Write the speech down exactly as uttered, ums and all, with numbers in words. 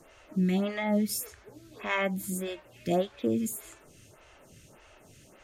Manos Hadzidakis,